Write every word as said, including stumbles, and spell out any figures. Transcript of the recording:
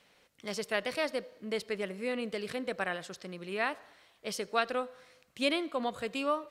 Las estrategias de, de especialización inteligente para la sostenibilidad, ese cuatro, tienen como objetivo